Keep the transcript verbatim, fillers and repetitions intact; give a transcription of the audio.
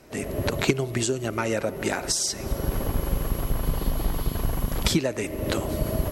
detto che non bisogna mai arrabbiarsi. Chi l'ha detto?